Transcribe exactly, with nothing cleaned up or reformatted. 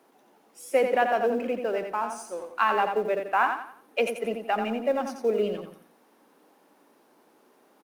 Se trata de un rito de paso a la pubertad estrictamente masculino.